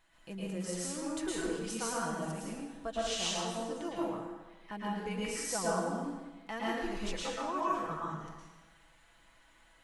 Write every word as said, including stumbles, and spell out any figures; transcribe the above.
In this room, too, he saw nothing but a shelf of the door, and a big stone, and a pitcher of water on it.